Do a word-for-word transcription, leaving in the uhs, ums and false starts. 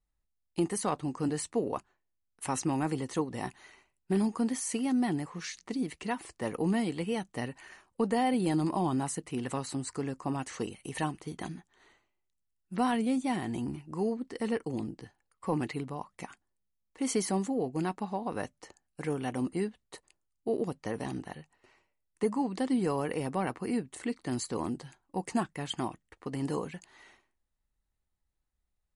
Inte så att hon kunde spå, fast många ville tro det, men hon kunde se människors drivkrafter och möjligheter och därigenom ana sig till vad som skulle komma att ske i framtiden. Varje gärning, god eller ond, kommer tillbaka. Precis som vågorna på havet rullar de ut och återvänder. Det goda du gör är bara på utflykt en stund och knackar snart på din dörr.